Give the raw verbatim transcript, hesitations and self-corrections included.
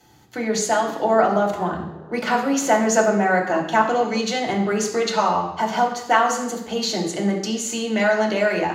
for yourself or a loved one. Recovery Centers of America, Capital Region, and Bracebridge Hall have helped thousands of patients in the D C, Maryland area.